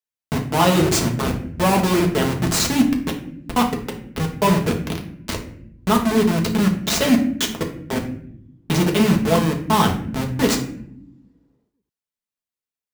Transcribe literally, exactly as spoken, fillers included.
violence by robbery, theft, and sweep, pocket, and bumper. Not more than ten percent is at any one time.